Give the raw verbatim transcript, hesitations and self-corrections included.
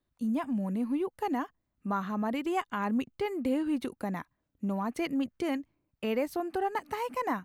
ᱤᱧᱟᱹᱜ ᱢᱚᱱᱮ ᱦᱩᱭᱩᱜ ᱠᱟᱱᱟ ᱢᱟᱦᱟᱢᱟᱹᱨᱤ ᱨᱮᱭᱟᱜ ᱟᱨ ᱢᱤᱫᱴᱟᱝ ᱰᱷᱮᱣ ᱦᱤᱡᱩᱜ ᱠᱟᱱᱟ ᱾ ᱱᱚᱶᱟ ᱪᱮᱫ ᱢᱤᱫᱴᱟᱝ ᱮᱲᱮ ᱥᱚᱱᱛᱚᱨᱟᱱᱟᱜ ᱛᱟᱦᱮᱸ ᱠᱟᱱᱟ ?